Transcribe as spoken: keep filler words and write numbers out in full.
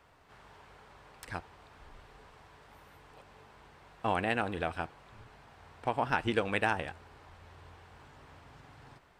ครับอ๋อแน่นอนอยู่แล้วครับเพราะเขาหาที่ลงไม่ได้อะ